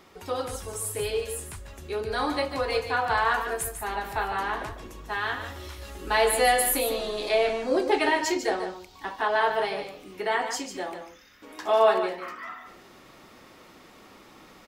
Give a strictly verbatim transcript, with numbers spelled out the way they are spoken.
todos vocês. Eu não decorei palavras para falar, tá? Mas assim, é muita gratidão. A palavra é gratidão. Olha,